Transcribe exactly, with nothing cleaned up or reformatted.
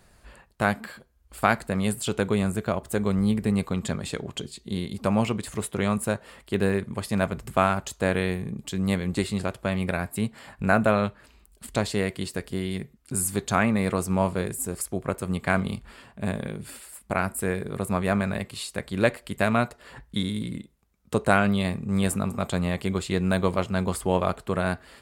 Tak, faktem jest, że tego języka obcego nigdy nie kończymy się uczyć i, i to może być frustrujące, kiedy właśnie nawet dwa, cztery czy nie wiem, dziesięć lat po emigracji nadal w czasie jakiejś takiej zwyczajnej rozmowy ze współpracownikami w pracy rozmawiamy na jakiś taki lekki temat i totalnie nie znam znaczenia jakiegoś jednego ważnego słowa, które